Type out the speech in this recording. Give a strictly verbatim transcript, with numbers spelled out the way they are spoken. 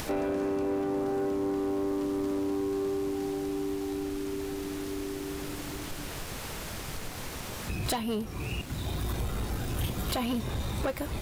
Jaheen. Jaheen, wake up.